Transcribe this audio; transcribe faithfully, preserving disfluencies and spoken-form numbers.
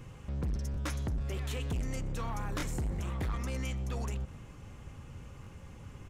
They kicking the door, I listen, they coming in through the